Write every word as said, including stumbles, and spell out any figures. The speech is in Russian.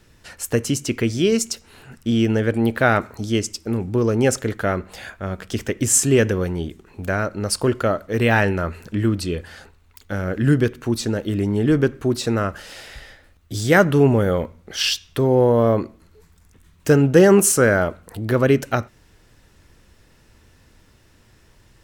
Статистика есть, и наверняка есть, ну, было несколько э, каких-то исследований, да, насколько реально люди э, любят Путина или не любят Путина. Я думаю, что тенденция говорит о